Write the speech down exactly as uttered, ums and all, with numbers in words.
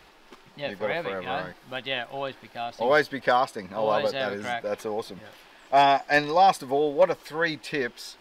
Yeah, You've forever, got a forever you know? But yeah, always be casting. Always be casting. I always love it. That is, that's awesome. Yep. Uh, and last of all, what are three tips